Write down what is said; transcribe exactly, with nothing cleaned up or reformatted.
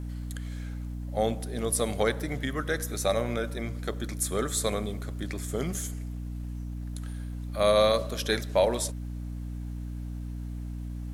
Und in unserem heutigen Bibeltext, wir sind noch nicht im Kapitel zwölf, sondern im Kapitel fünf, äh, da stellt Paulus